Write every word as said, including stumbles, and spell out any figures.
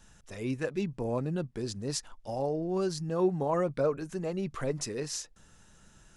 They that be born in a business always know more about it than any prentice.